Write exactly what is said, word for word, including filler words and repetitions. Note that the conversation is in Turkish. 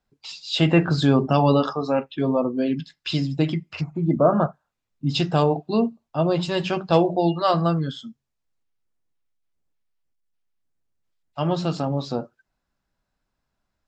Şeyde kızıyor, tavada kızartıyorlar böyle bir tık pizzadaki pizza gibi ama içi tavuklu ama içine çok tavuk olduğunu anlamıyorsun. Samosa samosa.